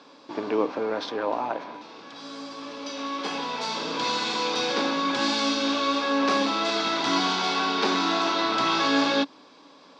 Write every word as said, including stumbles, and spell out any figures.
You can do it for the rest of your life.